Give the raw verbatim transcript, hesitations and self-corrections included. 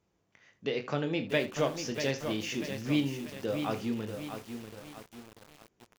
The economic backdrop suggests they should win the argument.